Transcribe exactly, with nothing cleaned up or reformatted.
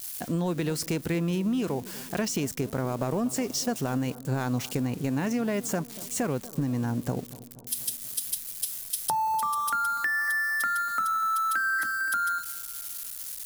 Нобелевской премии миру расійскай праваабаронцы Святланай Ганушкінай. Яна з'яўляецца сярод намінантаў.